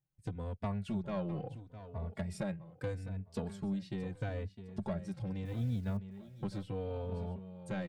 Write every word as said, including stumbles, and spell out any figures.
怎么帮助到我啊、呃、改善跟走出一些在不管是童年的阴影呢，或是说在